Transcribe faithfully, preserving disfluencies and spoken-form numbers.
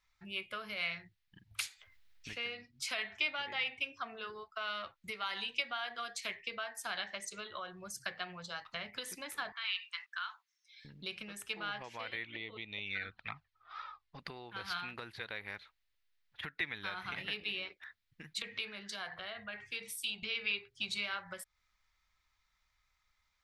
ये तो है। फिर छठ के बाद आई थिंक हम लोगों का दिवाली के बाद और छठ के बाद सारा फेस्टिवल ऑलमोस्ट खत्म हो जाता है। क्रिसमस आता है एक दिन का, लेकिन उसके बाद हमारे लिए भी नहीं है उतना, वो तो वेस्टर्न कल्चर है। खैर छुट्टी मिल जाती है। हाँ ये भी है, छुट्टी मिल जाता है, बट फिर सीधे वेट कीजिए आप बस